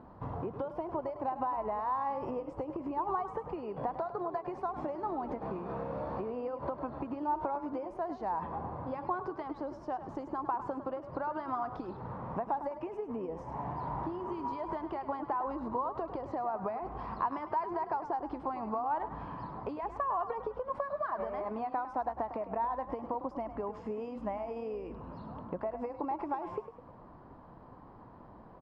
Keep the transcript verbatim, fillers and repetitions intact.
E tô sem poder trabalhar e eles têm que vir arrumar isso aqui. Tá todo mundo aqui sofrendo muito aqui. E eu tô pedindo uma providência já. E há quanto tempo vocês estão passando por esse problemão aqui? Vai fazer quinze dias. quinze dias tendo que aguentar o esgoto aqui a céu aberto, a metade da calçada que foi embora e essa obra aqui que não foi arrumada, né? É, a minha calçada tá quebrada, tem poucos tempos que eu fiz, né? E eu quero ver como é que vai ficar.